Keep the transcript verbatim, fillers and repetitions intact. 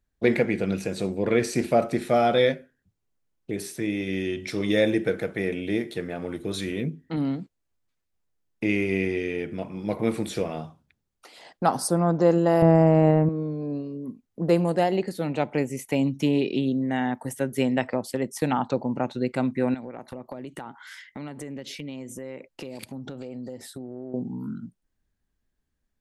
Ben capito, nel senso, vorresti farti fare questi gioielli per capelli, chiamiamoli così, Mm. e... ma, ma come funziona? No, sono delle, mm, dei modelli che sono già preesistenti in eh, questa azienda che ho selezionato, ho comprato dei campioni, ho guardato la qualità. È un'azienda cinese che appunto vende su, mm,